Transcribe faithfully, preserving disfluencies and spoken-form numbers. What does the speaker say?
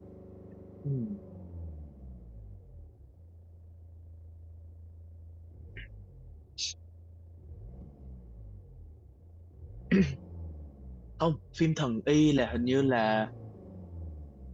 Ừm. Không, phim Thần Y là hình như là